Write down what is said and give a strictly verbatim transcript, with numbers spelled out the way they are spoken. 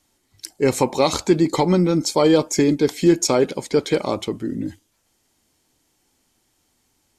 Er verbrachte die kommenden zwei Jahrzehnte viel Zeit auf der Theaterbühne.